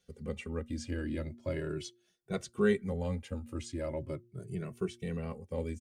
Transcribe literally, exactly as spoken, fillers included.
with a bunch of rookies here, young players. That's great in the long term for Seattle, but you know, first game out with all these